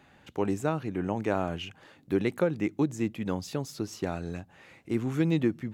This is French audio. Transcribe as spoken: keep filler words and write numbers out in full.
pour les arts et le langage de l'École des hautes études en sciences sociales. Et vous venez de publier